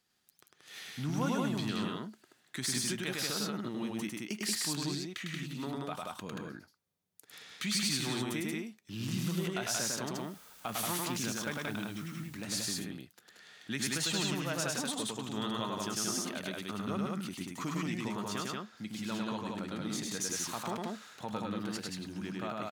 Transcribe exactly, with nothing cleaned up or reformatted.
Nous voyons bien que ces deux personnes ont été exposées publiquement par Paul, puisqu'ils ont été livrés à Satan afin qu'ils apprennent à ne plus blasphémer. L'expression livrée à Satan se retrouve dans un Corinthiens cinq avec un homme qui était connu des Corinthiens, mais qui là encore n'est pas nommé, c'est assez frappant, probablement parce qu'il ne voulait pas